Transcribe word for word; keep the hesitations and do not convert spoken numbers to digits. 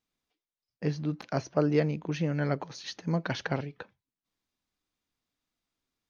Ez dut aspaldian ikusi honelako sistema kaskarrik.